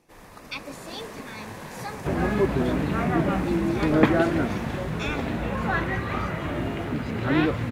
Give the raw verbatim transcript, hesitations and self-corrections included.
At the same time, some people in China and